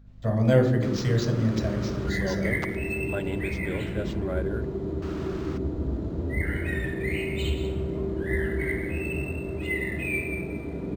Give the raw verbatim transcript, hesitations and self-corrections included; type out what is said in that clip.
So I'll never forget Fear sent me a text. Okay. My name is Bill Testenrider.